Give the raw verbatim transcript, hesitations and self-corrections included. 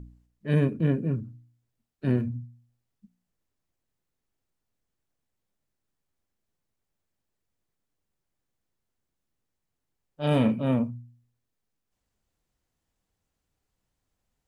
ừ, ừ, ừ, ừ, ừ, ừ,